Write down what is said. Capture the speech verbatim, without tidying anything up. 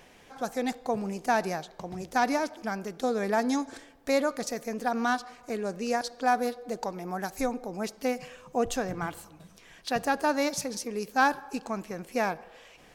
Actuaciones comunitarias, comunitarias durante todo el año, pero que se centran más en los días claves de conmemoración, como este ocho de marzo. Se trata de sensibilizar y concienciar.